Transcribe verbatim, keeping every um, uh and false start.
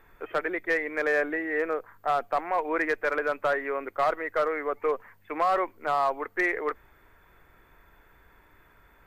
ಸಡಿಲಿಕೆ ಹಿನ್ನೆಲೆಯಲ್ಲಿ ಏನು ತಮ್ಮ ಊರಿಗೆ ತೆರಳಿದಂತ ಈ ಒಂದು ಕಾರ್ಮಿಕರು ಇವತ್ತು ಸುಮಾರು ಉಡುಪಿ